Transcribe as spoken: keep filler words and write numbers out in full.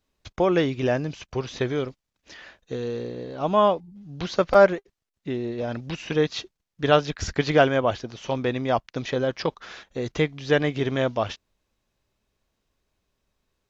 Sporla ilgilendim. Sporu seviyorum. Ee, ama bu sefer e, yani bu süreç birazcık sıkıcı gelmeye başladı. Son benim yaptığım şeyler çok e, tek düzene girmeye başladı.